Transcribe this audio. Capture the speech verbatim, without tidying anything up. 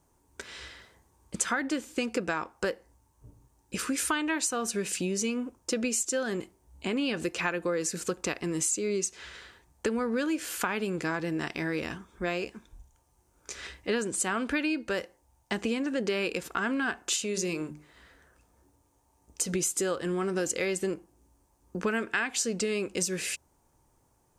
It's hard to think about, but if we find ourselves refusing to be still in any of the categories we've looked at in this series, then we're really fighting God in that area, right? It doesn't sound pretty, but at the end of the day, if I'm not choosing to be still in one of those areas, then what I'm actually doing is refusing